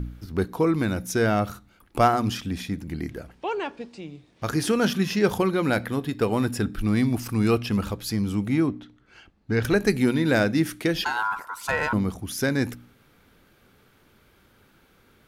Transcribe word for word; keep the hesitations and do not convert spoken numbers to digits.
אז בכל מנצח פעם שלישית גלידה. בון אפטי. החיסון השלישי יכול גם להקנות יתרון אצל פנויים ופנויות שמחפשים זוגיות. בהחלט הגיוני להעדיף קשר או מחוסנת